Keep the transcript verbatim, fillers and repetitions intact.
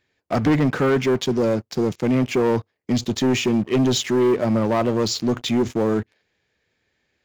a big encourager to the to the financial institution industry, um, and a lot of us look to you for